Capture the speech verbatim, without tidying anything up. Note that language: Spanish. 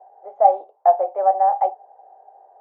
Entonces ahí, o sea, ahí te van a... Ahí